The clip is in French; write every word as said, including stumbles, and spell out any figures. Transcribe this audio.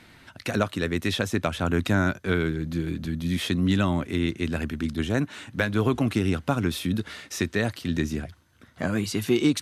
alors qu'il avait été chassé par Charles Quint euh, de, de, du duché de Milan et, et de la République de Gênes, ben de reconquérir par le sud ces terres qu'il désirait. Ah oui, il s'est fait